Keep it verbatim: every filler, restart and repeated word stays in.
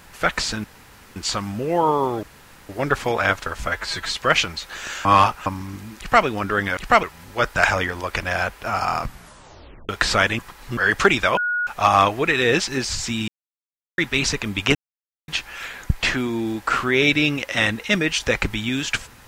effects and, and some more wonderful After Effects expressions. Uh, um, you're probably wondering uh, you're probably what the hell you're looking at. Uh, exciting, very pretty though. Uh, what it is is the very basic and beginning to creating an image that could be used